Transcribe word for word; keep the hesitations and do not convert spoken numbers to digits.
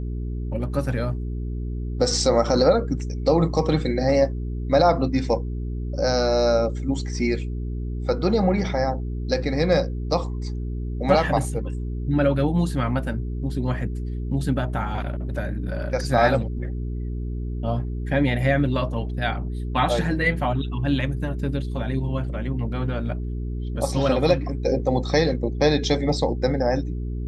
ولا قطري اه. بس ما خلي بالك الدوري القطري في النهاية ملاعب نظيفة، آه فلوس كتير، فالدنيا مريحة يعني. لكن هنا ضغط وملاعب صح، بس معفنة. بس هم لو جابوه موسم عامة، موسم واحد، موسم بقى بتاع بتاع ال- كأس كأس العالم العالم. وبتاع. اه فاهم، يعني هيعمل لقطة وبتاع. ما اعرفش هل أيوة. ده ينفع ولا لا، او هل اللعيبة التانية تقدر تدخل عليه وهو ياخد عليهم والجو ده ولا لا. بس أصل هو خلي لو خد بالك، أنت أنت متخيل أنت متخيل تشافي مثلا قدام العيال دي؟